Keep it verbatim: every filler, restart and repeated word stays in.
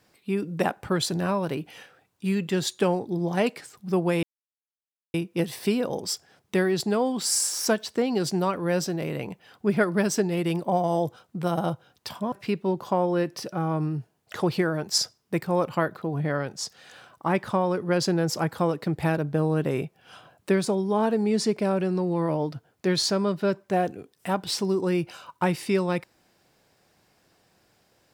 you that personality. You just don't like the way it feels. There is no such thing as not resonating. We are resonating all the time. People call it um, coherence. They call it heart coherence. I call it resonance. I call it compatibility. There's a lot of music out in the world. There's some of it that absolutely I feel like